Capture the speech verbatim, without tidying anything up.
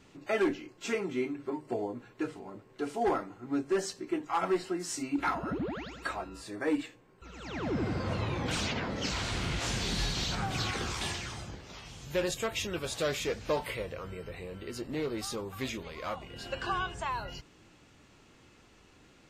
energy, changing from form to form to form. And with this, we can obviously see our conservation. The destruction of a starship bulkhead, on the other hand, isn't nearly so visually obvious. The comms out!